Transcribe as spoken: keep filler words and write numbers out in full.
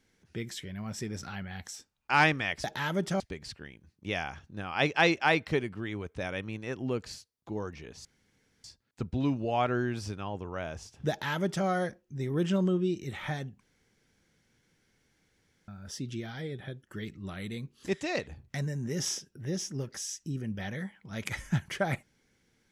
Big screen. I want to see this IMAX. IMAX. The Avatar. Big screen. Yeah. No, I, I, I could agree with that. I mean, it looks gorgeous. The blue waters and all the rest. The Avatar, the original movie, it had uh, C G I. It had great lighting. It did. And then this this looks even better. Like I'm trying.